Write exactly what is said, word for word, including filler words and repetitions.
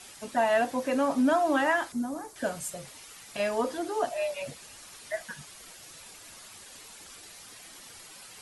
Para ela, porque não, não é, não é câncer. É outro do, é,